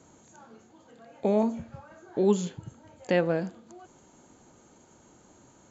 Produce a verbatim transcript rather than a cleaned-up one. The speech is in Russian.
о уз тв